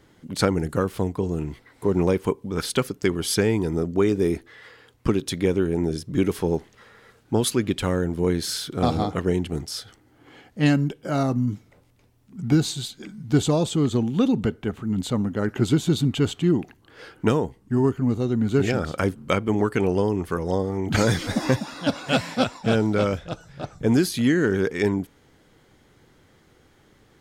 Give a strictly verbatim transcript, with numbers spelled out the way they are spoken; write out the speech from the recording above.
Simon and Garfunkel and Gordon Lightfoot, the stuff that they were saying and the way they put it together in these beautiful, mostly guitar and voice uh, uh-huh. arrangements. And um, this is, this also is a little bit different in some regard, because this isn't just you. No. You're working with other musicians. Yeah, I've, I've been working alone for a long time. and uh, and this year, in